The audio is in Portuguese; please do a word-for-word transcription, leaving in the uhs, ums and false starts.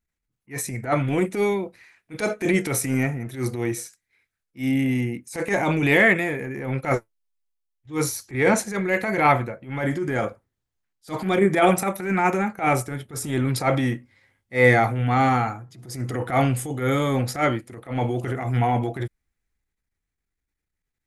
E assim, dá muito, muito atrito, assim, né, entre os dois. E só que a mulher, né, é um casal, duas crianças e a mulher tá grávida, e o marido dela. Só que o marido dela não sabe fazer nada na casa. Então, tipo assim, ele não sabe é, arrumar, tipo assim, trocar um fogão, sabe? Trocar uma boca, de- arrumar uma boca de.